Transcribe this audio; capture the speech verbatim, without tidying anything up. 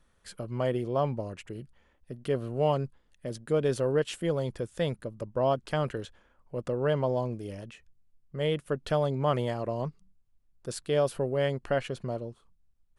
of mighty Lombard Street, it gives one as good as a rich feeling to think of the broad counters with a rim along the edge, made for telling money out on, the scales for weighing precious metals,